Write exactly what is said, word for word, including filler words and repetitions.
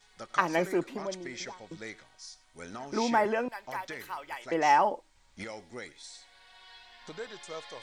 อ่านหนังสือพิมพ์วันนี้รู้ไหมเรื่องนั้นกลายเป็นข่าวใหญ่ไปแล้ว Your Grace Today the twelfth of